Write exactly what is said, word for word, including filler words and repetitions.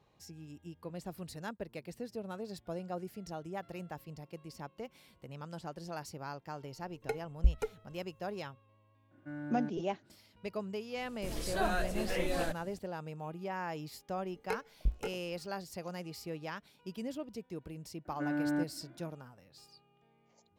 I, i com està funcionant, perquè aquestes jornades es poden gaudir fins al dia trenta, fins a aquest dissabte. Tenim amb nosaltres a la seva alcaldessa, Victòria Almuni. Bon dia, Victòria. Bon dia. Bé, com dèiem, esteu en plenes jornades de la memòria històrica. Eh, és la segona edició ja. I quin és l'objectiu principal d'aquestes jornades?